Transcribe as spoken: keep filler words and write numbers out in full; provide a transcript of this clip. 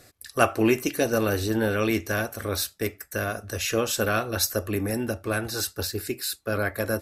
La política de la Generalitat respecte d'això serà l'establiment de plans específics per a cada